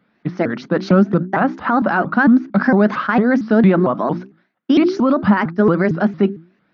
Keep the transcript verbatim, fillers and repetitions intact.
Research that shows the best health outcomes occur with higher sodium levels. Each little pack delivers a significant